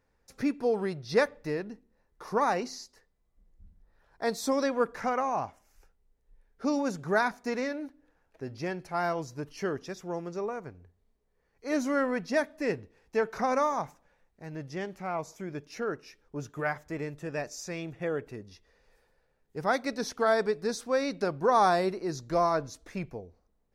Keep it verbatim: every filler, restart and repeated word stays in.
People rejected Christ, and so they were cut off. Who was grafted in? The Gentiles, the church. That's Romans eleven. Israel rejected. They're cut off. And the Gentiles, through the church, was grafted into that same heritage. If I could describe it this way, the bride is God's people.